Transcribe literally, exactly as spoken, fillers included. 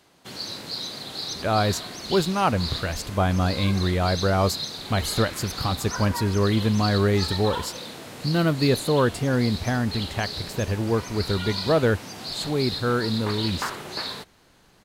Eyes was not impressed by my angry eyebrows, my threats of consequences, or even my raised voice. None of the authoritarian parenting tactics that had worked with her big brother swayed her in the least.